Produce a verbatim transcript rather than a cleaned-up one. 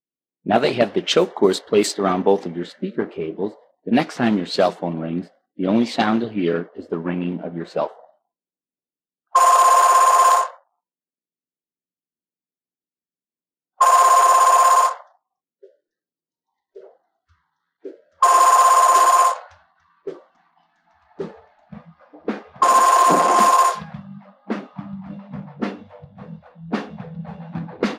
Now that you have the choke cords placed around both of your speaker cables, the next time your cell phone rings, the only sound you'll hear is the ringing of your cell phone.